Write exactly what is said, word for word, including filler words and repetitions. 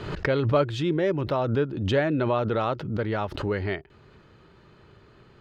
کلباگجی میں متعدد جین نوادرات دریافت ہوئے ہیں۔